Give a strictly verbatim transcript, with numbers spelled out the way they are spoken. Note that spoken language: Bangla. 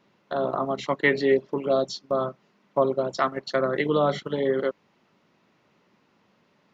আমার শখের যে ফুল গাছ বা ফল গাছ, আমের চারা, এগুলো আসলে